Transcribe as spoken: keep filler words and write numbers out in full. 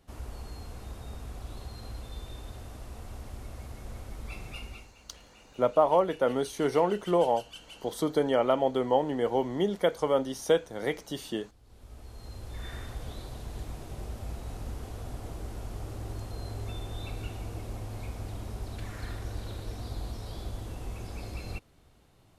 La parole est à Monsieur Jean-Luc Laurent, pour soutenir l'amendement numéro mille quatre-vingt-dix-sept rectifié.